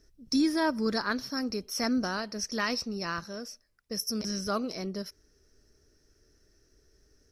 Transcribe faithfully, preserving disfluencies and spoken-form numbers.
Dieser wurde Anfang Dezember des gleichen Jahres bis zum Saisonende